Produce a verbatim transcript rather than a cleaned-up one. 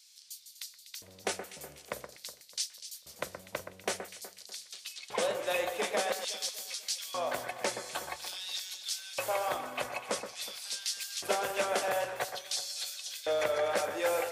When they kick at you, come, turn your head, uh, have your